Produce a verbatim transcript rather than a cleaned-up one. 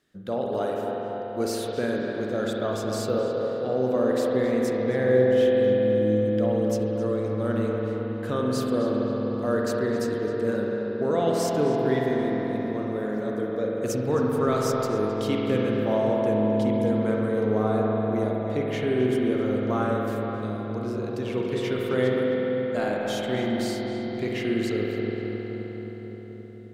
Adult life was spent with our spouses, so all of our experience in marriage and being adults and growing and learning comes from our experiences with them. We're all still grieving in one way or another, but it's important for us to keep them involved and keep their memory alive. We have pictures, we have a live, uh, what is it, a digital picture frame that streams pictures of